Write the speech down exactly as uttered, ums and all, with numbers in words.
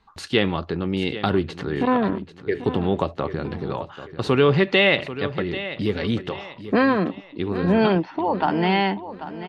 付き合いもあって飲み歩いてたというか、うん、ことも多かったわけなんだけど、それを経てやっぱり家がいいと、うん、いうことですね。うん、そうだね。